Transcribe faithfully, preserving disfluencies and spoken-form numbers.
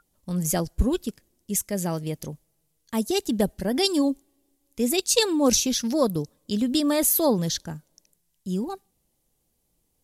Он взял прутик и сказал ветру: «А я тебя прогоню. Ты зачем морщишь воду и любимое солнышко?» И он